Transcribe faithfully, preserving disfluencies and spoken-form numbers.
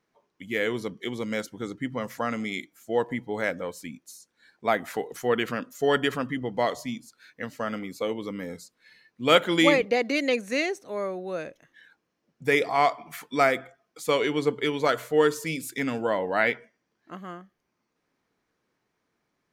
Yeah, it was a it was a mess because the people in front of me, four people had those seats. Like four, four different four different people bought seats in front of me, so it was a mess. Luckily, wait, that didn't exist or what? They all like so it was a it was like four seats in a row, right? Uh huh.